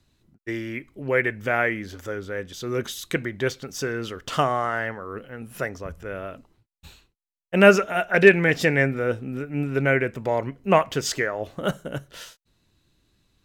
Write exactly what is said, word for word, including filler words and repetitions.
the weighted values of those edges. So this could be distances or time or and things like that. And as I, I did mention in the, the the note at the bottom, not to scale.